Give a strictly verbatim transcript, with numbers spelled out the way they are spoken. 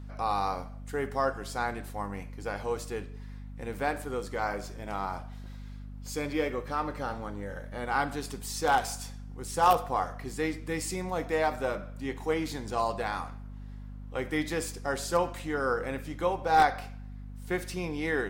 uh, Trey Parker signed it for me because I hosted an event for those guys in uh, San Diego Comic-Con one year, and I'm just obsessed with South Park because they, they seem like they have the, the equations all down. Like, they just are so pure. And if you go back fifteen years,